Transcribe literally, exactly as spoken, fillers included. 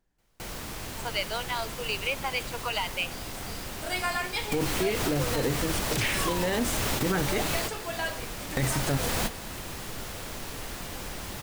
De dona o tu libreta de chocolate. Regalarme a gente. ¿Por qué las parejas chinas llevan qué? Chocolate. Exacto.